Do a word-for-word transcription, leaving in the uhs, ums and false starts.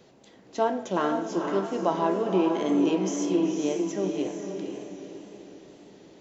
John Klang, Zulkifli Baharudin, and Lim Siew Lian Sylvia.